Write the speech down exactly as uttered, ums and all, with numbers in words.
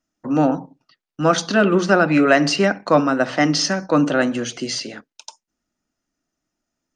mostra l'ús de la violència com a defensa contra la injustícia.